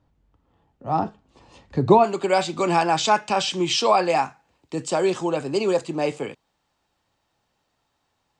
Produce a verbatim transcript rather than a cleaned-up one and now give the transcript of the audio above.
Right? Kagon, look at Rashi, Gon hanashat tashmisho alea, the tzarich ulef, and then he would have to mefer it.